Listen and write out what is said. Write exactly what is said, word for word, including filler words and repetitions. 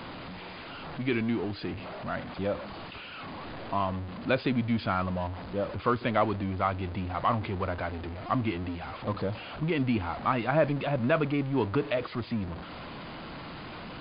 we get a new O C, right? Yep. Um, let's say we do sign Lamar. Yep. The first thing I would do is I'll get D-Hop. I don't care what I got to do. I'm getting D-Hop. Okay. I'm getting D-Hop. I, I haven't I have never gave you a good X receiver.